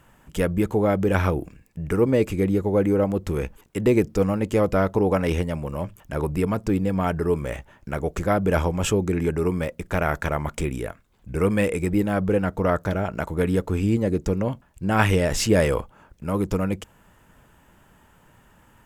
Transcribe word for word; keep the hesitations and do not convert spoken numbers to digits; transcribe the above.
kĩambia kũgambĩra hau. Ndũrũme ĩkĩgeria kũgariũra mũtwe, ĩndĩ gĩtono nĩ kĩahotaga kũrũga na ihenya mũno na gũthiĩ matũ-inĩ ma ndũrũme na gũkĩgambĩra ho macũngĩrĩrio ndũrũme ĩkarakara makĩria. Ndũrũme ĩgĩthiĩ na mbere na kũrakara na kũgeria kũhihinya gĩtono na hĩa ciayo, no gĩtono nĩ